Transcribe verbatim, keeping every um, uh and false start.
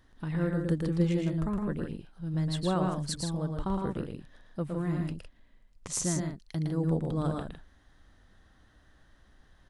I heard of the division of property, of immense wealth and squalid poverty, of rank, descent, and noble blood.